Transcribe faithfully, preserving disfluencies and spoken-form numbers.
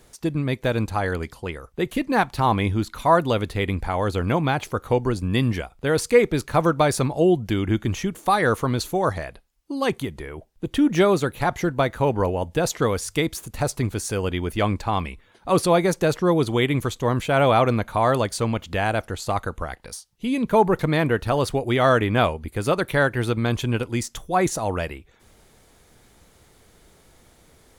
didn't make that entirely clear. They kidnap Tommy, whose card levitating powers are no match for Cobra's ninja. Their escape is covered by some old dude who can shoot fire from his forehead. Like you do. The two Joes are captured by Cobra while Destro escapes the testing facility with young Tommy. Oh, so I guess Destro was waiting for Storm Shadow out in the car like so much dad after soccer practice. He and Cobra Commander tell us what we already know, because other characters have mentioned it at least twice already.